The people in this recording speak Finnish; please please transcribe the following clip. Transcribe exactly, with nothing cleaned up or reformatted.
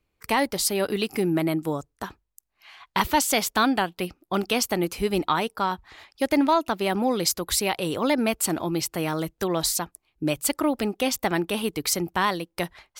käytössä jo yli kymmenen vuotta. F S C-standardi on kestänyt hyvin aikaa, joten valtavia mullistuksia ei ole metsänomistajalle tulossa, Metsä Groupin kestävän kehityksen päällikkö